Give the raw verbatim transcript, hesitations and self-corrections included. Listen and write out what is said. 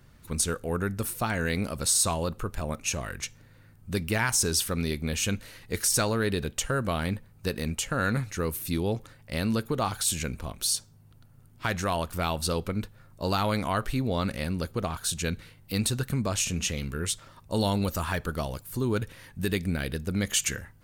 sequencer ordered the firing of a solid propellant charge. The gases from the ignition accelerated a turbine that in turn drove fuel and liquid oxygen pumps. Hydraulic valves opened, allowing R P one and liquid oxygen into the combustion chambers, along with a hypergolic fluid that ignited the mixture.